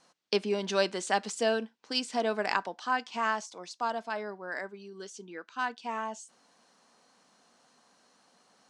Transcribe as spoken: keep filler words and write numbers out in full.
If you enjoyed this episode, please head over to Apple Podcasts or Spotify or wherever you listen to your podcasts.